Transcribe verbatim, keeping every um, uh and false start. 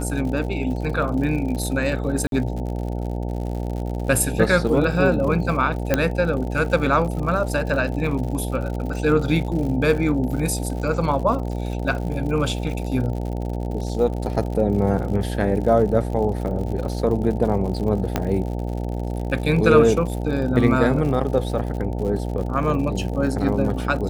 نزل امبابي، الاثنين كانوا عاملين ثنائيه كويسه جدا. بس الفكره بس كلها لو انت معاك ثلاثه، لو الثلاثه بيلعبوا في الملعب ساعتها لا الدنيا بتبوظ فعلا. لما تلاقي رودريجو ومبابي وفينيسيوس الثلاثه مع بعض لا بيعملوا مشاكل كتيره بالظبط، حتى ما مش هيرجعوا يدافعوا فبيأثروا جدا على المنظومه الدفاعيه. لكن انت لو شفت لما بلينجهام النهارده بصراحه كان كويس برضه، عمل ماتش كويس جدا، محدش